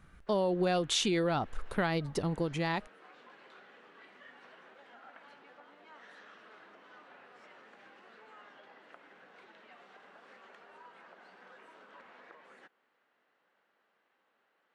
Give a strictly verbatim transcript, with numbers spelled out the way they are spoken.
"Oh, well, cheer up," cried Uncle Jack.